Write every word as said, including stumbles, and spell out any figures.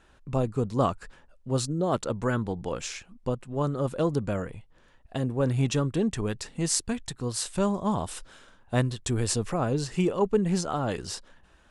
by good luck, was not a bramble bush, but one of elderberry, and when he jumped into it, his spectacles fell off, and to his surprise he opened his eyes,